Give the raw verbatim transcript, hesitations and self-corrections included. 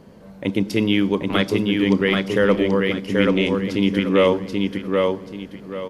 and continue what and Michael's continue been doing great charitable work, and charitable work, continue to grow, continue to grow, continue to grow.